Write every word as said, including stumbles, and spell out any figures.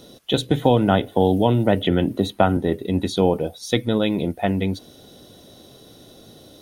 Just before nightfall one regiment disbanded in disorder, signalling impending.